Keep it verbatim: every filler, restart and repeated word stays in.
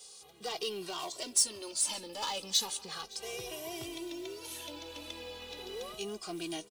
da Ingwer auch entzündungshemmende Eigenschaften hat. In Kombination